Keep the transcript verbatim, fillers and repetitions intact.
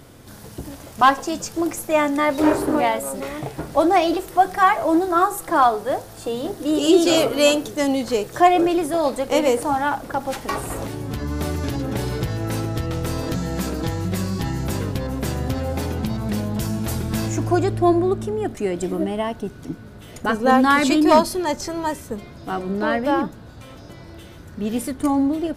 Bahçeye çıkmak isteyenler buyursun gelsin. Ona Elif bakar, onun az kaldı şeyi. Bir İyice iyice renk dönecek. Karamelize olacak. Evet. Sonra kapatırız. Şu koca tombulu kim yapıyor acaba, merak ettim. Bak Kızlar bunlar küçük benim. olsun, açılmasın. Bak bunlar Burada. benim. Birisi tombul yapıyor.